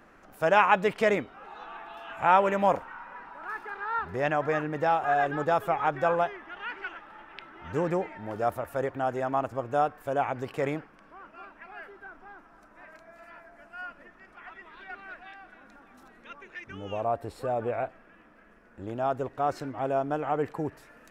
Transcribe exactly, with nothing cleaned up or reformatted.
فلاح عبد الكريم حاول يمر بينه وبين المدافع عبد الله دودو مدافع فريق نادي أمانة بغداد. فلاح عبد الكريم المباراة السابعة لنادي القاسم على ملعب الكوت.